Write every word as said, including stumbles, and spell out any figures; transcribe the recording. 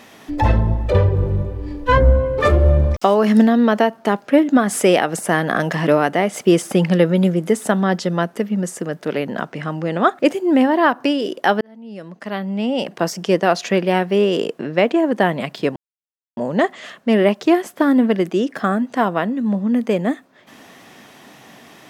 ඔව් එහෙමනම් අදත් අප්‍රේල් මාසයේ අවසාන අඟහරුවාදා එස් බී එස් සිංහල විනිවිද සමාජ මත විමසුම තුළින් අපි හම්බ වෙනවා. ඉතින් මෙවර අපි අවධානය යොමු කරන්නේ පසුගියද ඕස්ට්‍රේලියාවේ වැඩි අවධානයක් යොමු වුණ මේ රැකියා ස්ථානවලදී කාන්තාවන් මුහුණ දෙන